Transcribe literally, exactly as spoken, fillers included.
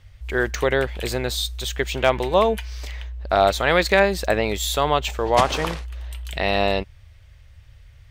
Their Twitter is in this description down below. Uh, so anyways, guys, I thank you so much for watching, and